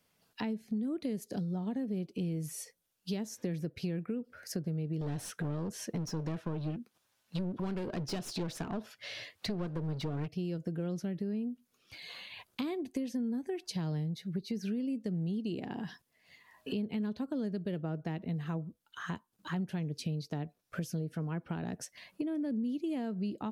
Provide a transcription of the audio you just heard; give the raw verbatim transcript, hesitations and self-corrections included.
I've noticed a lot of it is, yes, there's a peer group, so there may be less girls, and so therefore you you want to adjust yourself to what the majority of the girls are doing. And there's another challenge, which is really the media. In, and I'll talk a little bit about that and how I, I'm trying to change that personally from our products. You know, in the media, we